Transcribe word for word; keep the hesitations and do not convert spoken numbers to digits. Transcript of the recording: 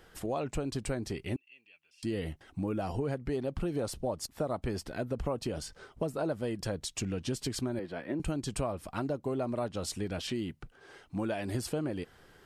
for World twenty twenty in India this year. Muller, who had been a previous sports therapist at the Proteas, was elevated to logistics manager in twenty twelve under Ghulam Raja's leadership. Muller and his family